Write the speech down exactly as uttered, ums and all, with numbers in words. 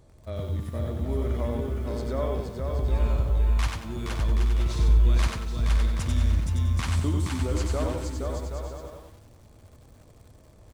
Uh, we from the wood, ho. Let's go, let's go. Wood, ho. It's your boy, boy, T, T. Lucy, let's go, let's go.